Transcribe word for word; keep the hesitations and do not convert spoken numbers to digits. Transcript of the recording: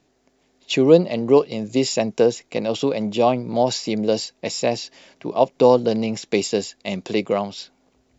children enrolled in these centres can also enjoy more seamless access to outdoor learning spaces and playgrounds